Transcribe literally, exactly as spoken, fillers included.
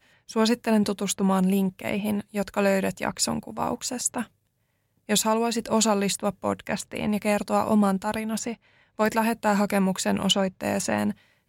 Suosittelen tutustumaan linkkeihin, jotka löydät jakson kuvauksesta. Jos haluaisit osallistua podcastiin ja kertoa oman tarinasi, voit lähettää hakemuksen osoitteeseen